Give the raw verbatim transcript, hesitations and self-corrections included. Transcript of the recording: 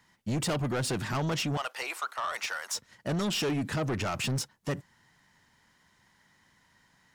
You tell Progressive how much you want to pay for car insurance, and they'll show you coverage options that